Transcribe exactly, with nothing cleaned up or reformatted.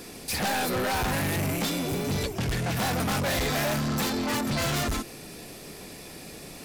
Have a ride, have my baby.